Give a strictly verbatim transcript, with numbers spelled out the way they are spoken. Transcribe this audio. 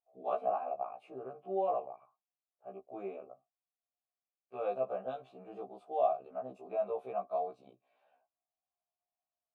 火起来了吧，去的人多了吧，它就贵了。对，它本身品质就不错，里面那酒店都非常高级。